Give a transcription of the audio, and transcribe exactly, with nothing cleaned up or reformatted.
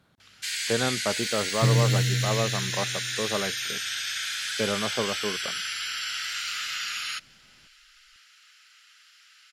Tenen petites barbes equipades amb receptors elèctrics, però no sobresurten.